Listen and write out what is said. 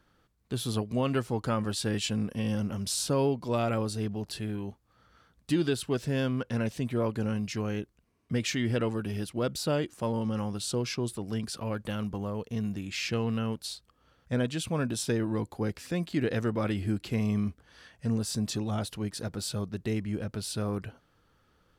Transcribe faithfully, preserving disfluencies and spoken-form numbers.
This was a wonderful conversation, and I'm so glad I was able to do this with him, and I think you're all going to enjoy it. Make sure you head over to his website, follow him on all the socials. The links are down below in the show notes. And I just wanted to say real quick, thank you to everybody who came and listened to last week's episode, the debut episode.